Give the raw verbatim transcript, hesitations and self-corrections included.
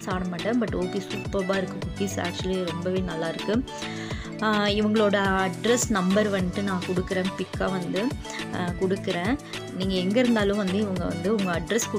சாப்பிட மாட்டேன். But okay, சூப்பராக இருக்குது குக்கீஸ். ஆக்சுவலி ரொம்பவே நல்லாயிருக்கு. இவங்களோட அட்ரஸ் நம்பர் வந்துட்டு நான் கொடுக்குறேன், பிக்காக வந்து கொடுக்குறேன். நீங்கள் எங்கே இருந்தாலும் வந்து இவங்க வந்து உங்கள் அட்ரஸ்